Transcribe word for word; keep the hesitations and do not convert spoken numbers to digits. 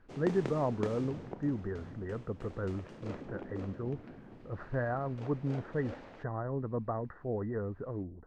Lady Barbara looked dubiously at the proposed Mister Angel, a fair, wooden-faced child of about four years old.